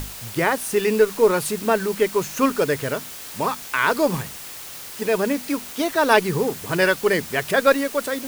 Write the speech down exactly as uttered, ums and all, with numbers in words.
Gas सिलिन्डरको रसिदमा लुकेको शुल्क देखेर म आगो भएँ, किनभने त्यो केका लागि हो भनेर कुनै व्याख्या गरिएको छैन।